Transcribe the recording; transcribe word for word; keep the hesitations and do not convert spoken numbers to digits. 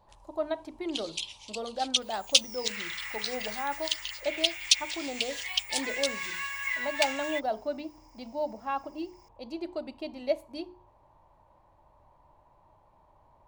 koko natti pindol ngol ganduɗa koɓi ɗowdi ko goobo haako ete hakkunde nde e nde oldi leggal nangugal koɓi ɗi goobo haako ɗi e ɗiɗi koɓi kedi lesɗi